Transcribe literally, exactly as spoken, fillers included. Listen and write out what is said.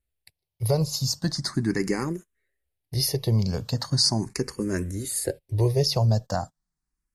vingt-six petite Rue de la Garde, dix-sept mille quatre cent quatre-vingt-dix Beauvais-sur-Matha